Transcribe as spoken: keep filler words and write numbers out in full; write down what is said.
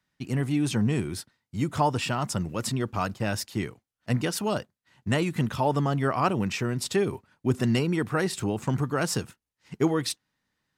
The interviews or news, you call the shots on what's in your podcast queue. And guess what? Now you can call them on your auto insurance too with the Name Your Price tool from Progressive. It works.